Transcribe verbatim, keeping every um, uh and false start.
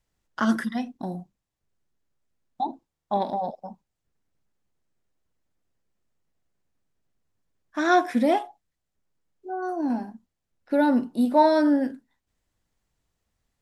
아, 그래? 어. 어? 어, 어, 어. 아, 그래? 음. 그럼 이건